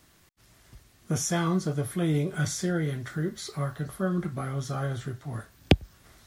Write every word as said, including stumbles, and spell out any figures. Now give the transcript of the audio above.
The sounds of the fleeing Assyrian troops are confirmed by Uzziah's report.